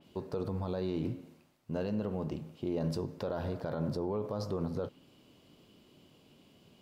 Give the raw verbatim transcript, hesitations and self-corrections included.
उत्तर तुम्हाला येईल नरेंद्र मोदी हे यांचं उत्तर आहे, कारण जवळपास दोन हजार